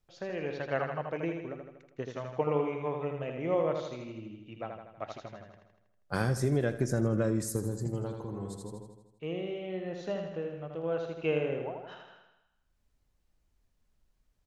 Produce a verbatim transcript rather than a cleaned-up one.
serie, le sacaron una película que son con los hijos de Meliodas y, y Van, básicamente. Ah, sí, mira que esa no la he visto, esa sí no la conozco. Es decente, no te voy a decir que, bueno,